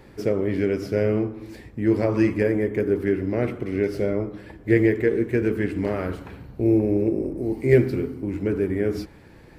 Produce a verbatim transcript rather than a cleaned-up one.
São em geração e o rally ganha cada vez mais projeção, ganha cada vez mais um, um, entre os madeirenses.